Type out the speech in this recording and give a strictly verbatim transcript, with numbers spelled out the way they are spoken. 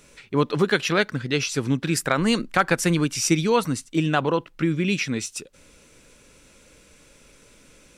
И вот вы, как человек, находящийся внутри страны, как оцениваете серьезность или, наоборот, преувеличенность